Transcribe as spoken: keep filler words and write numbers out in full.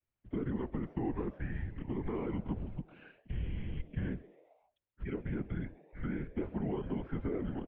Daría una persona así, normal, otro mundo. Y que, mira, fíjate, se está probando que esa alma